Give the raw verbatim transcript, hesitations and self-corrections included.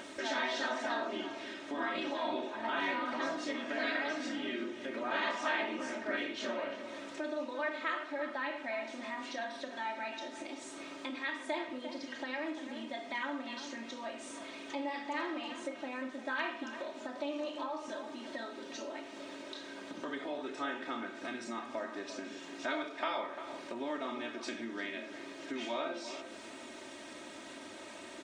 I shall tell thee, for behold, I am come to declare unto you the glad tidings of great joy. For the Lord hath heard thy prayers and hath judged of thy righteousness, and hath sent me to declare unto thee that thou mayest rejoice, and that thou mayest declare unto thy people that they may also be filled with joy. For behold, the time cometh, and is not far distant, that with power the Lord omnipotent who reigneth, who was,